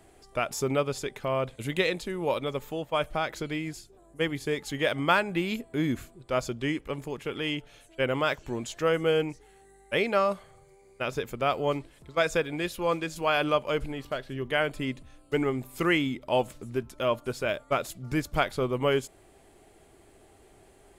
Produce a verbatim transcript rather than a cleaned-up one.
That's another sick card. As we get into, what, another four or five packs of these? Maybe six. We get a Mandy. Oof. That's a dupe, unfortunately. Shayna Mack, Braun Strowman, Aina. That's it for that one. Because like I said, in this one, this is why I love opening these packs, because you're guaranteed minimum three of the of the set. That's these packs are the most